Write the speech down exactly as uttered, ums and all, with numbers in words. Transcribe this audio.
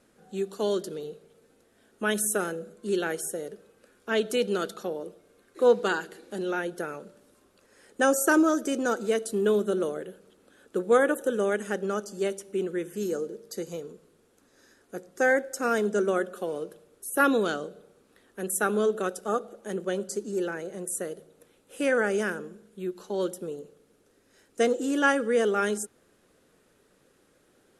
You called me. My son, Eli said, I did not call. Go back and lie down. Now Samuel did not yet know the Lord. The word of the Lord had not yet been revealed to him. A third time the Lord called, Samuel. And Samuel got up and went to Eli and said, Here I am, you called me. Then Eli realized